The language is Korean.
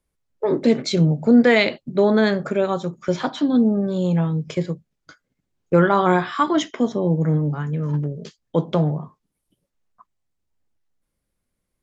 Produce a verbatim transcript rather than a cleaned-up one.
어, 됐지 뭐. 근데 너는 그래가지고 그 사촌 언니랑 계속 연락을 하고 싶어서 그러는 거 아니면 뭐 어떤 거야?